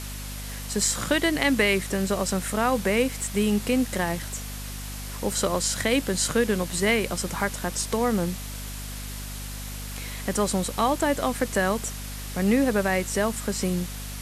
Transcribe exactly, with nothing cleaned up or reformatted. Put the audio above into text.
Ze schudden en beefden zoals een vrouw beeft die een kind krijgt. Of zoals schepen schudden op zee als het hard gaat stormen. Het was ons altijd al verteld, maar nu hebben wij het zelf gezien.